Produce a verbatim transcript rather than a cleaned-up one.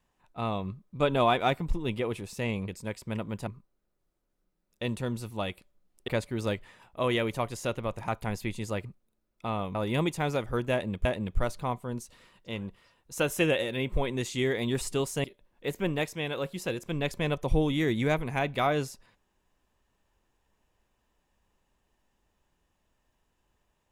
Um, but no, I, I completely get what you're saying. It's next man up mentality. In terms of like, Kesker was like, oh yeah, we talked to Seth about the halftime speech. He's like, um, you know how many times I've heard that in the in the press conference, and Seth said that at any point in this year, and you're still saying it's been next man up. Like you said, it's been next man up the whole year. You haven't had guys.